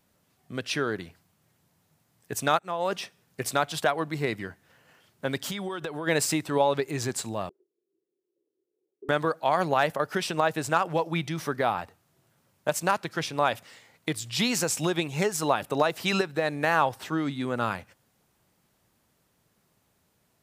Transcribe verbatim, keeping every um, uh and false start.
maturity. It's not knowledge. It's not just outward behavior. And the key word that we're going to see through all of it is it's love. Remember, our life, our Christian life is not what we do for God. That's not the Christian life. It's Jesus living his life, the life he lived then now through you and I.